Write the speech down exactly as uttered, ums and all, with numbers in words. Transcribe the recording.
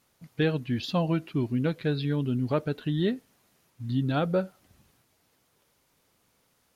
Perdu sans retour une occasion de nous rapatrier ? dit Nab.